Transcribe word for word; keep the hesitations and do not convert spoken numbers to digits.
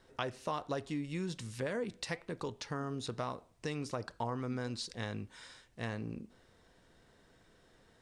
I thought, like, you used very technical terms about things like armaments and and